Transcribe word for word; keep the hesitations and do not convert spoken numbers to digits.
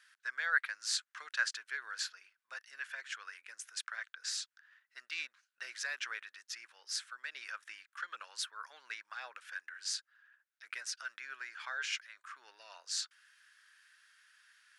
The Americans protested vigorously, but ineffectually against this practice. Indeed, they exaggerated its evils, for many of the criminals were only mild offenders against unduly harsh and cruel laws.